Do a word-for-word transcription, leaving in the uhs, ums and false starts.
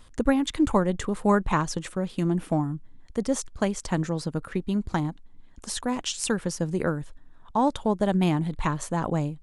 The branch contorted to afford passage for a human form, the displaced tendrils of a creeping plant, the scratched surface of the earth, all told that a man had passed that way.